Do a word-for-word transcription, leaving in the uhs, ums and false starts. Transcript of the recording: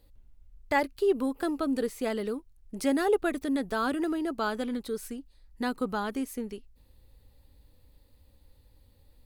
Turkey భూకంపం దృశ్యాలలో జనాలు పడుతున్న దారుణమైన బాధలను చూసి నాకు బాధేసింది.